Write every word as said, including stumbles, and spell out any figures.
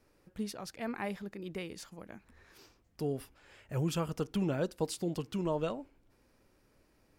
Please Ask M eigenlijk een idee is geworden. Tof. En hoe zag het er toen uit? Wat stond er toen al wel?